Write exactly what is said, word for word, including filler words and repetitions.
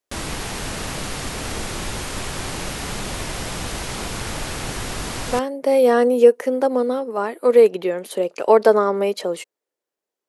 Ben de, yani, yakında manav var, oraya gidiyorum sürekli. Oradan almaya çalışıyorum.